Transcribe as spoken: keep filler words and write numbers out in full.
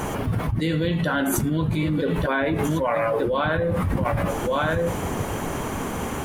They went on smoking the pipe for a while, for a while.